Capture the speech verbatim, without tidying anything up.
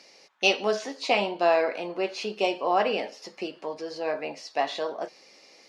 It was the chamber in which he gave audience to people deserving special attention.